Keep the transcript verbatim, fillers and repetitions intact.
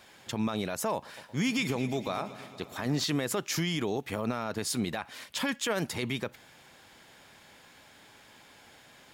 전망이라서 위기 경보가 이제 관심에서 주의로 변화됐습니다. 철저한 대비가